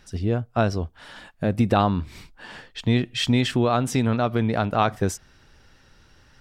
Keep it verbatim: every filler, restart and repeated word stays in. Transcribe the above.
Also hier, also äh, die Damen. Schnee, Schneeschuhe anziehen und ab in die Antarktis.